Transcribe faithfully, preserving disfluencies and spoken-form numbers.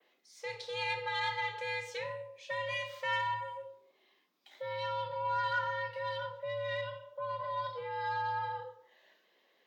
Ce qui est mal à tes yeux, je l'ai fait. Crée en moi un cœur pur, oh mon Dieu.